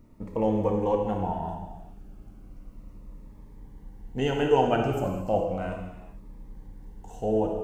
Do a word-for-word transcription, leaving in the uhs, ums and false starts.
ตกลงบนรถนะหมอนี่ยังไม่รวมวันที่ฝนตกนะโคตร